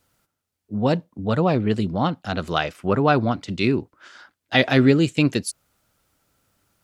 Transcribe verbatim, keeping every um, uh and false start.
what what do I really want out of life? What do I want to do? I, I really think that